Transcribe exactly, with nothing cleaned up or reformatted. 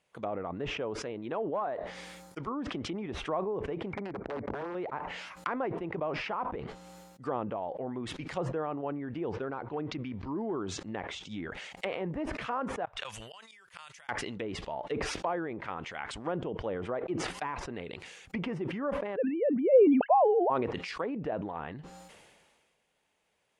about it on this show, saying, you know what, the Brewers continue to struggle. If they continue to play poorly, I, I might think about shopping Grandal or Moose because they're on one-year deals. They're not going to be Brewers next year. And this concept of one-year contracts in baseball, expiring contracts, rental players, right? It's fascinating because if you're a fan of the N B A and you follow along at the trade deadline,